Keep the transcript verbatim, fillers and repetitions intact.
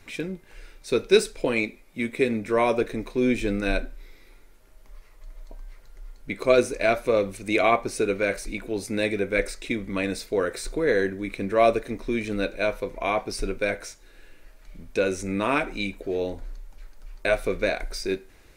So at this point, you can draw the conclusion that because f of the opposite of x equals negative x cubed minus four x squared, we can draw the conclusion that f of opposite of x does not equal f of x. It,